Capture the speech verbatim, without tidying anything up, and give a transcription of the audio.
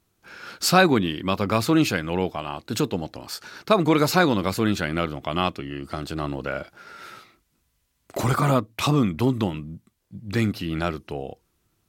最後にまたガソリン車に乗ろうかなってちょっと思ってます。多分これが最後のガソリン車になるのかなという感じなので、これから多分どんどん電気になると